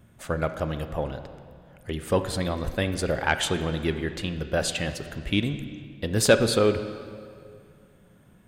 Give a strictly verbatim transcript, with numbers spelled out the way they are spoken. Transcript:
for an upcoming opponent? Are you focusing on the things that are actually going to give your team the best chance of competing? In this episode,